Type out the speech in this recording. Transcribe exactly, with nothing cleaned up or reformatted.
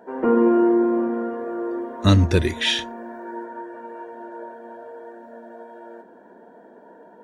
अंतरिक्ष।